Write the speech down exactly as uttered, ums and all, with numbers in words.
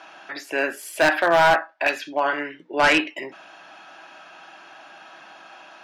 There's the Sephirot as one light and